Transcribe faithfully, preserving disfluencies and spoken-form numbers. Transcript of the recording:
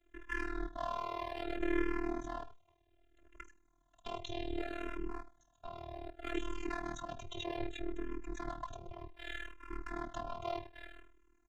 되게 막 어, 이라는 소리 듣기 좋은 친구들이 되게 많거든요. 그렇다는데